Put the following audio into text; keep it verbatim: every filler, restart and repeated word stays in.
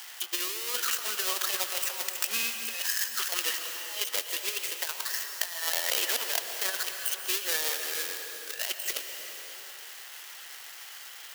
vidéos, sous forme de représentation en public, sous forme de stages, d'ateliers, et cetera. Euh, et donc, voilà, c'est notre activité euh, actuelle.